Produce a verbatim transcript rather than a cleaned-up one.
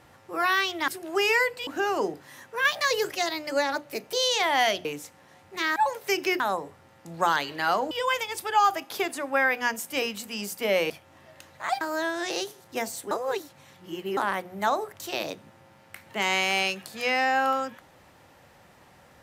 Rhino, where did who? Rhino, you got a new outfit. There. Now, I don't think it. Oh, Rhino. You, I think it's what all the kids are wearing on stage these days. Hello, yes, oh, you are no kid. Thank you.